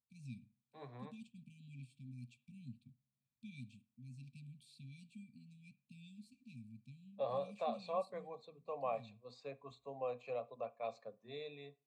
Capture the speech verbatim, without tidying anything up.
Quer dizer, tu Aham. pode comprar um molho de tomate pronto? Pode, mas ele tem muito sódio e não é tão saudável. Então, eu Aham. acho Tá, melhor só uma você pergunta sobre o tomate. hum. Você costuma tirar toda a casca dele?